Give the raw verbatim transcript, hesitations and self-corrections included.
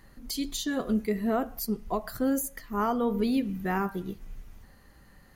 Tyche und gehört zum Okres Karlovy Vary.